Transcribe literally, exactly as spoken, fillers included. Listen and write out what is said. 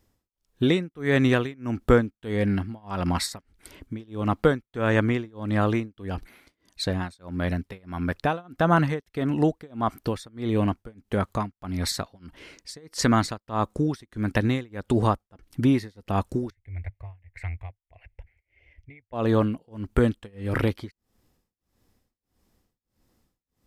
Lintujen ja linnunpönttöjen maailmassa. Miljoona pönttöä ja miljoonia lintuja. Sehän se on meidän teemamme. Tämän hetken lukema tuossa Miljoona pönttöä -kampanjassa on seitsemänsataakuusikymmentäneljätuhatta viisisataakuusikymmentäkahdeksan kappaletta. Niin paljon on pönttöjä jo rekisteröity.